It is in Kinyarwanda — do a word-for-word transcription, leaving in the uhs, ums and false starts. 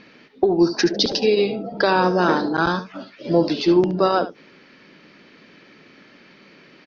ubucucike bw'abana mu byumba